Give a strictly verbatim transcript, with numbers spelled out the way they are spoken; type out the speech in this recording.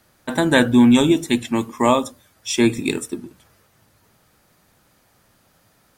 رفتن در دنیای تکنوکرات شکل گرفته بود.